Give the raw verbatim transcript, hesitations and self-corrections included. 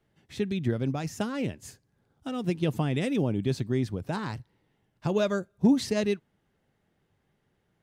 should be driven by science. I don't think you'll find anyone who disagrees with that. However, who said it